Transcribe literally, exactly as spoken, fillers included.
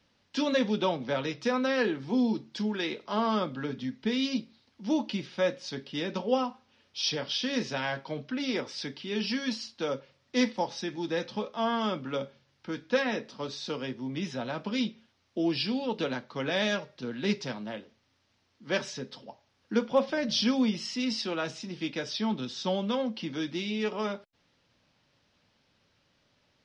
Tournez-vous donc vers l'Éternel, vous, tous les humbles du pays, vous qui faites ce qui est droit, cherchez à accomplir ce qui est juste, efforcez-vous d'être humble, peut-être serez-vous mis à l'abri au jour de la colère de l'Éternel. Verset trois. Le prophète joue ici sur la signification de son nom qui veut dire